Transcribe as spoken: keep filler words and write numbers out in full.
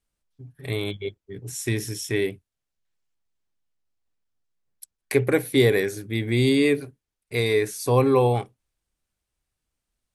Eh, sí, sí, sí. ¿Qué prefieres? ¿Vivir eh, solo